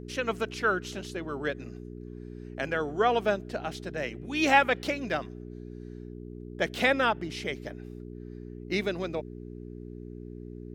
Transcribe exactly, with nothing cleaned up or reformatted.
of the church since they were written, and they're relevant to us today. We have a kingdom that cannot be shaken, even when the